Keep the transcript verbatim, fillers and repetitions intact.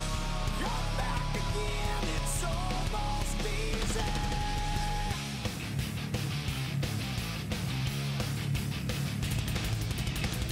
I'm back again, it's almost easy.